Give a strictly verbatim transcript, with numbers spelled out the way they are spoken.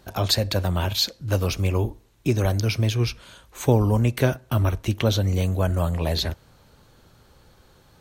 el setze de març de dos mil u i durant dos mesos fou l'única amb articles en llengua no anglesa.